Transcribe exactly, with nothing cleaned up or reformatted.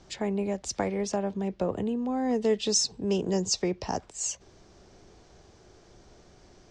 trying to get spiders out of my boat anymore. They're just maintenance-free pets.